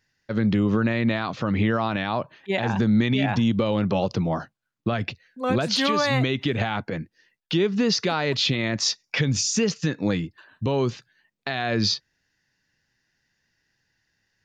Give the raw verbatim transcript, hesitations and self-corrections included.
Devin Duvernay now from here on out yeah. as the mini yeah. Debo in Baltimore. Like, let's, let's just it. make it happen. Give this guy a chance consistently, both as